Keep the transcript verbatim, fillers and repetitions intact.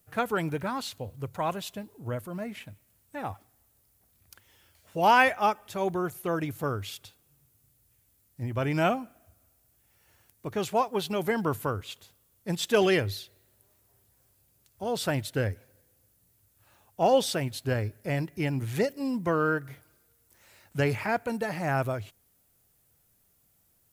covering the gospel, the Protestant Reformation. Now, why October thirty-first? Anybody know? Because what was November first, and still is? All Saints' Day. All Saints' Day. And in Wittenberg, they happened to have a